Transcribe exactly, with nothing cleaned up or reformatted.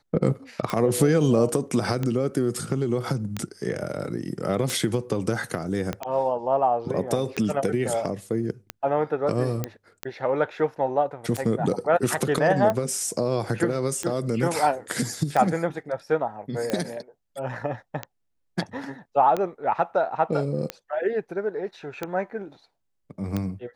حرفيا لقطات لحد دلوقتي بتخلي الواحد يعني ما يعرفش يبطل ضحك عليها. اه والله العظيم، يعني لقطات شفت انا للتاريخ وانت حرفيا. انا وانت دلوقتي اه، مش مش هقول لك شفنا اللقطه شوفنا فضحكنا، لا، حرفيا افتكرنا حكيناها. بس اه شوف حكيناها بس شوف قعدنا شوف آه، نضحك. مش عارفين نمسك نفسنا حرفيا يعني. ساعات حتى حتى اه. اسمها ايه، تريبل اتش وشون مايكلز، اه.